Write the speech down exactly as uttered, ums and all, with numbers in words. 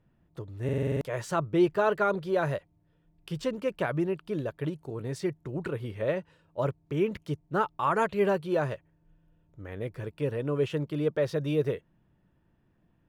तुमने कैसा बेकार काम किया है। किचन के कैबिनेट की लकड़ी कोने से टूट रही है और पेंट कितना आड़ा टेढ़ा किया है। मैंने घर के रेनोवेशन के लिए पैसे दिए थे।